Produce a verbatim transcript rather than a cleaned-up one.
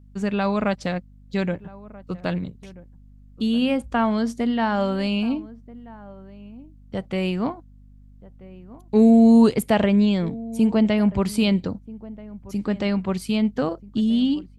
ser la borracha llorona, totalmente. Y estamos del lado de, ya te digo, uh, está reñido, cincuenta y uno por ciento, cincuenta y uno por ciento y